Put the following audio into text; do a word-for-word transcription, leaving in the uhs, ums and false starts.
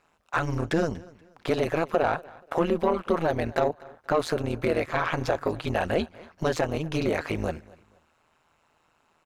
आं नुदों गेलेग्राफोरा भलिबल टुर्नामेन्टआव गावसोरनि बेरेखा हान्जाखौ गिनानै मोजाङै गेलेयाखैमोन।